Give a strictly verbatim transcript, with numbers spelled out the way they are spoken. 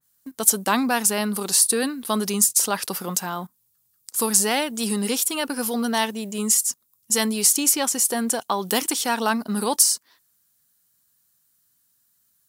dat ze dankbaar zijn voor de steun van de dienst Slachtofferonthaal. Voor zij die hun richting hebben gevonden naar die dienst, zijn de justitieassistenten al dertig jaar lang een rots